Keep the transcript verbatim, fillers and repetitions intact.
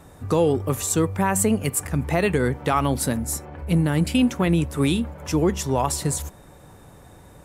goal of surpassing its competitor Donaldson's. In nineteen twenty-three, George lost his